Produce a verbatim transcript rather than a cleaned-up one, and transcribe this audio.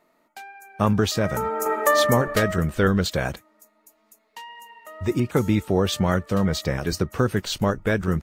Number seven. Smart Bedroom Thermostat. The Ecobee four Smart Thermostat is the perfect smart bedroom